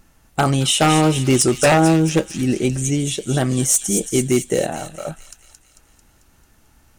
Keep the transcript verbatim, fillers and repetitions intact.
En échange des otages, il exige l'amnistie et des terres.